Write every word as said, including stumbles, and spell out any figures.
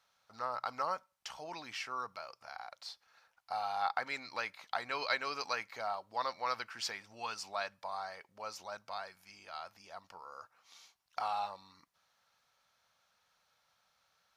I'm not. I'm not totally sure about that. Uh, I mean, like I know. I know that like uh, one of one of the Crusades was led by was led by the uh, the Emperor. Um,